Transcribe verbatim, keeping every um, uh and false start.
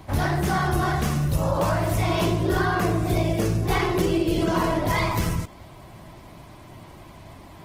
Done so much for Saint Lawrence. Thank you, you are the best.